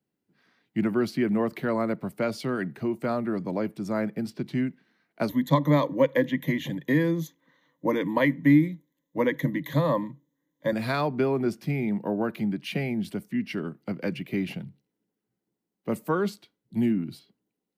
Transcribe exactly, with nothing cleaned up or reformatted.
University of North Carolina professor and co-founder of the Life Design Institute, as we talk about what education is, what it might be, what it can become, and how Bill and his team are working to change the future of education. But first, news.